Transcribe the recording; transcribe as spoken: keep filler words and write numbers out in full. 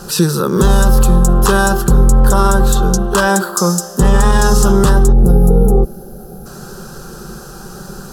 Всі заметки, детка, как же легко, незаметно.